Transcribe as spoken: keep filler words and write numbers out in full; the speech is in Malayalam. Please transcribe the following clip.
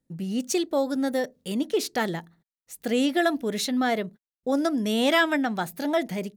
ബീച്ചിൽ പോകുന്നത് എനിക്കിഷ്ടല്ല. സ്ത്രീകളും പുരുഷന്മാരും ഒന്നും നേരാംവണ്ണം വസ്ത്രങ്ങൾ ധരി